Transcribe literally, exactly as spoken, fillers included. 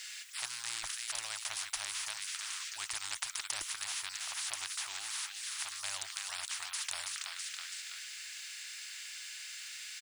In the following presentation, we're going to look at the definition of solid tools for mill, router and stone.